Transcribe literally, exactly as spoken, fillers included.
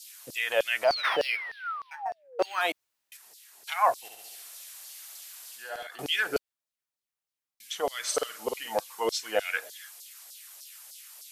did, and I gotta say, I had no idea how powerful. Yeah, neither did I until I started looking more closely at it.